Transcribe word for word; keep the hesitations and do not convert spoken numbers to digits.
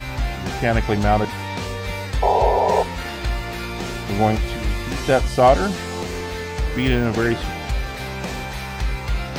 mechanically mounted. We're going to heat that solder, feed it in a very